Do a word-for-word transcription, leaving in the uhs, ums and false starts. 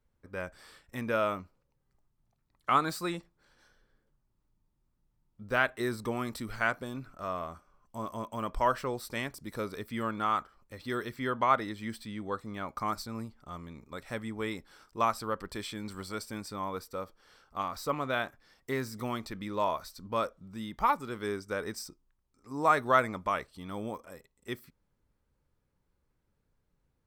like that. And uh, honestly, that is going to happen uh, on, on a partial stance, because if you're not, if you're, if your body is used to you working out constantly, um, and like heavy weight, lots of repetitions, resistance, and all this stuff, uh, some of that is going to be lost. But the positive is that it's like riding a bike. You know, if